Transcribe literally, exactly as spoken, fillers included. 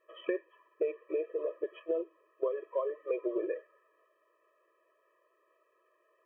Strips take place in a fictional world called Meguiwille.